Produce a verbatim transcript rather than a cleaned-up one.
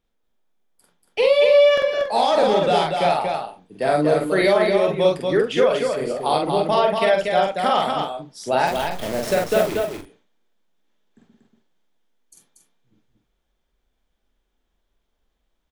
And Audible dot com. Download a free audiobook of your choice. Go to audiblepodcast dot com slash N S F W.